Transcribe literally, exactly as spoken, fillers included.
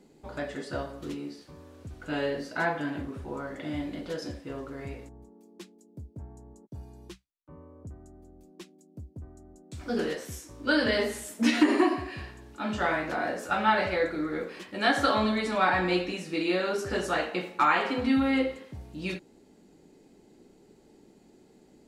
Cut yourself, please, because I've done it before and it doesn't feel great. Look at this. Look at this. I'm trying, guys. I'm not a hair guru. And that's the only reason why I make these videos, because like if I can do it, you